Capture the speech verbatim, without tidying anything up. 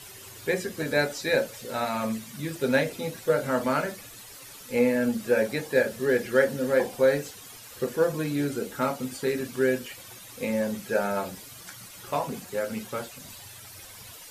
basically that's it. Um, use the nineteenth fret harmonic and uh, get that bridge right in the right place. Preferably use a compensated bridge, and um, call me if you have any questions.